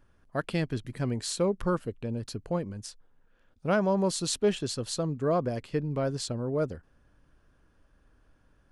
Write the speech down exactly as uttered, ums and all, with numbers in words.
Our camp is becoming so perfect in its appointments that I am almost suspicious of some drawback hidden by the summer weather.